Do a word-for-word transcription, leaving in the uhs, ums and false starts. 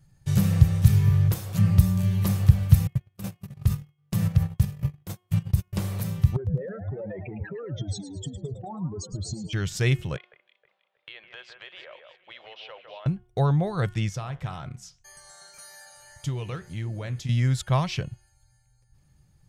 Repair Clinic encourages you to perform this procedure safely. In this video, we will show one or more of these icons to alert you when to use caution.